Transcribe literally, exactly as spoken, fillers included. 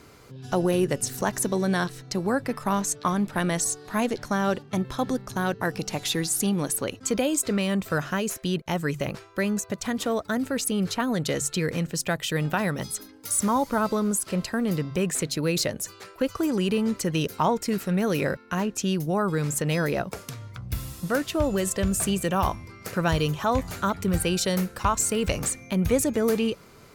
A way that's flexible enough to work across on-premise, private cloud, and public cloud architectures seamlessly. Today's demand for high-speed everything brings potential unforeseen challenges to your infrastructure environments. Small problems can turn into big situations, quickly leading to the all-too-familiar I T war room scenario. Virtual Wisdom sees it all, providing health, optimization, cost savings, and visibility